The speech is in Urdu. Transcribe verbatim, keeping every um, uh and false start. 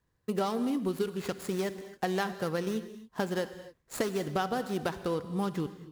گاؤں میں بزرگ شخصیت اللہ کا ولی حضرت سید بابا جی بہتور موجود